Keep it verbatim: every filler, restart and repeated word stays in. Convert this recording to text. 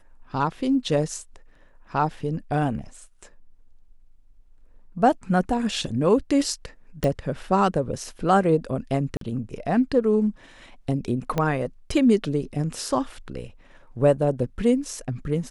half in jest, half in earnest. But Natasha noticed that her father was flurried on entering the anteroom and inquired timidly and softly whether the prince and Princess